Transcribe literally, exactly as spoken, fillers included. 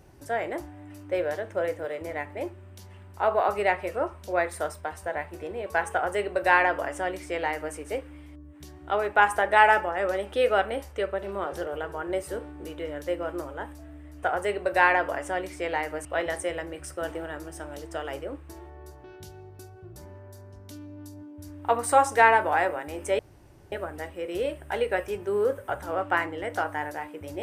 हुन्छ हैन, त्यही भएर थोरै थोरै नै राख्ने। अब अघि राखेको व्हाइट सस पास्ता राखिदिने। यो पास्ता अझै गाढा भएछ, अलिक सेल आएपछि चाहिँ। अब यो पास्ता गाढा भयो भने के गर्ने त्यो पनि म हजुरहरूलाई भन्ने छु, भिडियो हेर्दै गर्नु होला। त अझै गाढा भएछ, अलिक सेल आएपछि पहिला चाहिँ यसलाई मिक्स गरिदिउँ, राम्रोसँगले चलाइदिउँ। अब सस गाढा भयो भने चाहिँ भन्दाखेरि अलिकति दुध अथवा पानीलाई तताएर राखिदिने।